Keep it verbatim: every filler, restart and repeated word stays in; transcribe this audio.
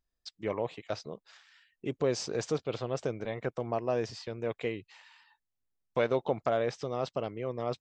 biológicas, ¿no? Y pues estas personas tendrían que tomar la decisión de, ok, ¿puedo comprar esto nada más para mí o nada más